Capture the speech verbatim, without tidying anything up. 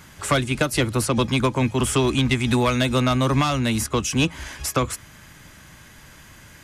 W kwalifikacjach do sobotniego konkursu indywidualnego na normalnej skoczni Stoch